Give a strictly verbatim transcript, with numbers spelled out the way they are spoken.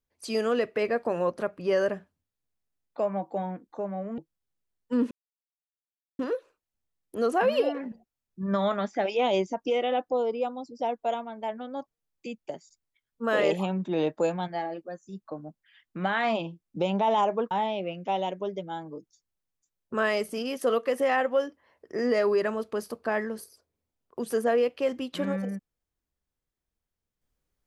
Si uno le pega con otra piedra. Como con, como un... Ujú. ¿No sabía? Mm, no, no sabía. Esa piedra la podríamos usar para mandarnos notitas. Por Mae, ejemplo, le puede mandar algo así como, Mae, venga al árbol, Mae, venga al árbol de mangos. mae, sí, solo que ese árbol le hubiéramos puesto Carlos. ¿Usted sabía que el bicho nos... es- Mm,